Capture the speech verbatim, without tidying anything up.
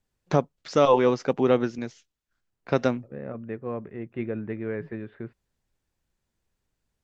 ठप सा हो गया उसका पूरा बिजनेस, खत्म। अरे अब देखो, अब एक ही गलती की वजह से जिसके